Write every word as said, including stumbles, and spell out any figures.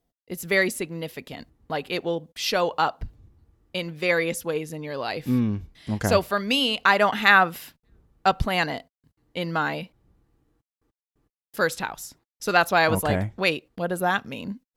it's very significant. Like it will show up in various ways in your life. Mm, okay. So for me, I don't have a planet in my first house. So that's why I was okay. like, wait, what does that mean?